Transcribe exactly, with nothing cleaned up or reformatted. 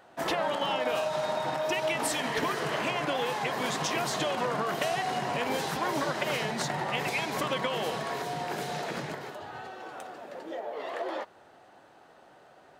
Carolina. Dickinson couldn't handle it. It was just over her head and went through her hands and in for the goal.